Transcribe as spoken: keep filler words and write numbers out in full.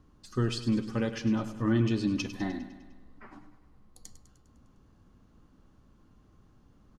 First in the production of oranges in Japan.